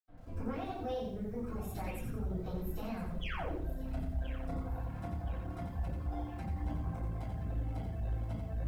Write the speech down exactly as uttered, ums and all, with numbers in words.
Right away, Ravenclaw starts cooling things down.